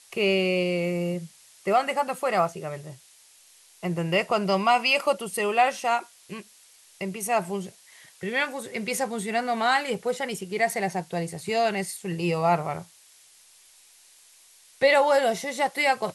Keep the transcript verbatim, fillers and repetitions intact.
que te van dejando fuera, básicamente. ¿Entendés? Cuanto más viejo tu celular ya mm, empieza a funcionar. Primero fun- empieza funcionando mal y después ya ni siquiera hace las actualizaciones. Es un lío bárbaro. Pero bueno, yo ya estoy acostumbrada.